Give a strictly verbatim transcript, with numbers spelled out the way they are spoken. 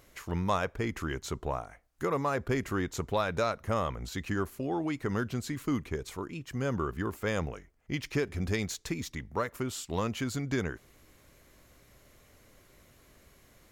from My Patriot Supply. Go to my patriot supply dot com and secure four-week emergency food kits for each member of your family. Each kit contains tasty breakfasts, lunches, and dinners.